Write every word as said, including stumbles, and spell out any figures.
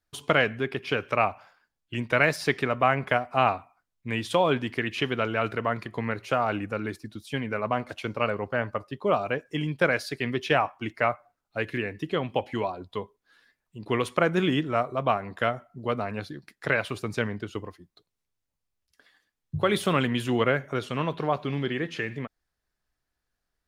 spread che c'è tra l'interesse che la banca ha nei soldi che riceve dalle altre banche commerciali, dalle istituzioni, dalla Banca Centrale Europea in particolare, e l'interesse che invece applica ai clienti, che è un po' più alto. In quello spread lì la, la banca guadagna, crea sostanzialmente il suo profitto. Quali sono le misure? Adesso non ho trovato numeri recenti, ma